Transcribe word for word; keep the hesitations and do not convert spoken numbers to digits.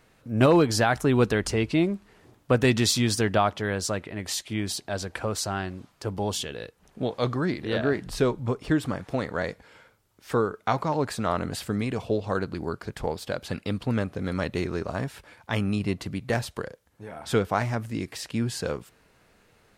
know exactly what they're taking, but they just use their doctor as like an excuse, as a cosign to bullshit it. Well, agreed, yeah. agreed. So, but here's my point, right? For Alcoholics Anonymous, for me to wholeheartedly work the twelve steps and implement them in my daily life, I needed to be desperate. Yeah. So if I have the excuse of,